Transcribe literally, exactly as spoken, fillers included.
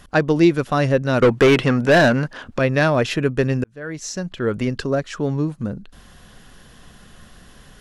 I believe if I had not obeyed him then, by now I should have been in the very center of the intellectual movement.